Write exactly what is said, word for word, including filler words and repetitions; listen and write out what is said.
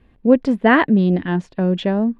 What does that mean? Asked Ojo.